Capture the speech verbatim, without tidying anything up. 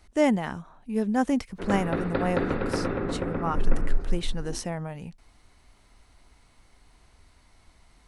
"There now, you have nothing to complain of in the way of looks," she remarked at the completion of the ceremony.